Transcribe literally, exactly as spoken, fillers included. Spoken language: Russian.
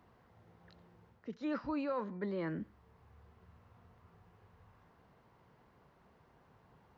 Какие хуев, блин!